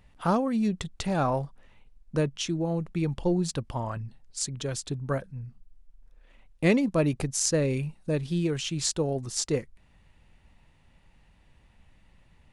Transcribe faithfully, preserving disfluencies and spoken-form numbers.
How are you to tell that you won't be imposed upon? Suggested Breton. Anybody could say that he or she stole the stick.